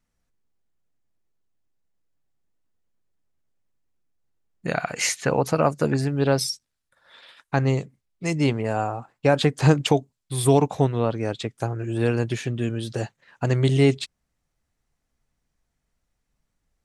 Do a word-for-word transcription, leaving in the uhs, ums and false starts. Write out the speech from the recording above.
Ya işte o tarafta bizim biraz hani ne diyeyim ya, gerçekten çok zor konular gerçekten hani üzerine düşündüğümüzde hani milliyetçi